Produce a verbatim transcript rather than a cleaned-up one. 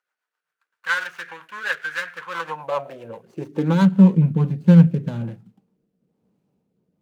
Tra le sepolture è presente quella di un bambino, sistemato in posizione fetale.